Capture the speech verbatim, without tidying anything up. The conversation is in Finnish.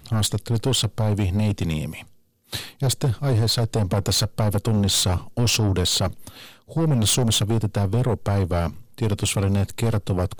Haastatteli tuossa Päivi Neitiniemi. Ja sitten aiheessa eteenpäin tässä päivätunnissa osuudessa. Huomenna Suomessa vietetään veropäivää. Tiedotusvälineet kertovat,